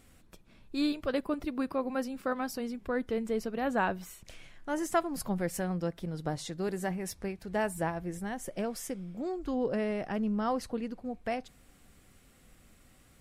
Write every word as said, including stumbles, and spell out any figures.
e em poder contribuir com algumas informações importantes aí sobre as aves. Nós estávamos conversando aqui nos bastidores a respeito das aves, né? É o segundo é, animal escolhido como pet